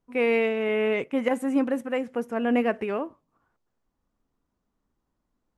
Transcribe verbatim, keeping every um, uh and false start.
que, que ya esté siempre es predispuesto a lo negativo.